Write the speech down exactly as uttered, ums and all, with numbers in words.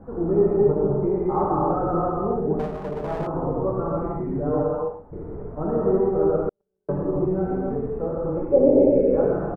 उमेद હતું કે આ વિસ્તારમાં હું મહત્વકાંક્ષી જિલ્લાઓ અને તેઓ સમૃદ્ધિના સ્તર સુધી